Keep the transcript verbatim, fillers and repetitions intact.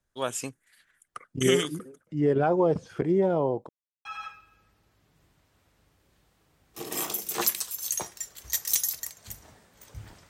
o así. ¿Y el, y el agua es fría o